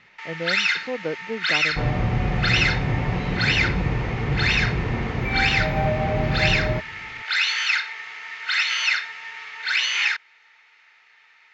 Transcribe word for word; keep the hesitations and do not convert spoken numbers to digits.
And then, so the, this gardener,